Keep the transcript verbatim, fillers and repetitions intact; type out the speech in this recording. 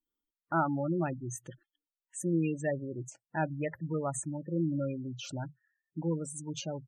«Амон, магистр. Смею заверить, объект был осмотрен мной лично». Голос звучал